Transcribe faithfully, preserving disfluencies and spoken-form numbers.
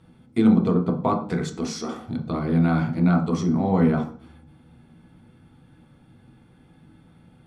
ilmatorjuntapatteristossa, jota ei enää, enää tosin ole. Ja